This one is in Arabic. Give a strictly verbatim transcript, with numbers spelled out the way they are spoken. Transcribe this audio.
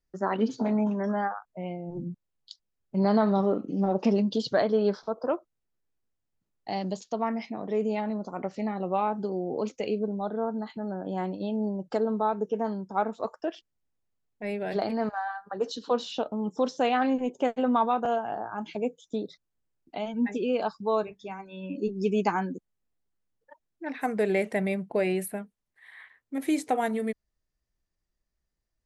تزعليش مني ان انا آم، ان انا ما ما بكلمكيش بقالي فترة. آه، بس طبعا احنا اوريدي يعني متعرفين على بعض، وقلت ايه بالمرة ان احنا ن- يعني ايه نتكلم بعض كده نتعرف اكتر. ايوه اكيد. لان ما ما جتش فرصة فرصة يعني نتكلم مع بعض عن حاجات كتير. آه، انتي أيوة. ايه اخبارك؟ يعني ايه الجديد عندك؟ الحمد لله تمام كويسة. مفيش طبعا يومي